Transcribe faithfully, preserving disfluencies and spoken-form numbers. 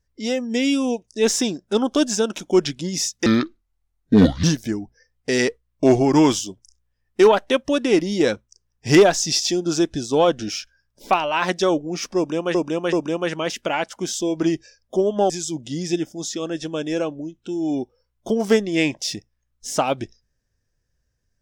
E é meio... assim, eu não tô dizendo que Code Geass é horrível, é horroroso. Eu até poderia, reassistindo os episódios, falar de alguns problemas, problemas, problemas mais práticos sobre como o Geass ele funciona de maneira muito conveniente, sabe?